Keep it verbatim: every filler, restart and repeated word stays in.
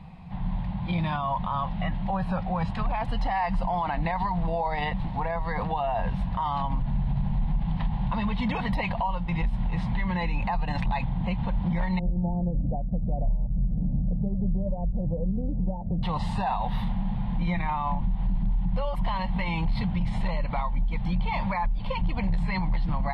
You know, um, and or, it's a, or it still has the tags on. I never wore it, whatever it was. Um, I mean, but you do have to take all of the discriminating evidence, like they put your name on it, you got to take that off. If they did that paper, at least wrap it yourself. You know, those kind of things should be said about regifting. You can't wrap, you can't keep it in the same original wrap.